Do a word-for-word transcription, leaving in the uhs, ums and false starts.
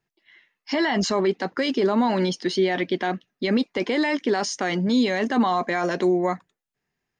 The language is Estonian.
Helen soovitab kõigil oma unistusi järgida ja mitte kellelgi lasta end nii-öelda maa peale tuua.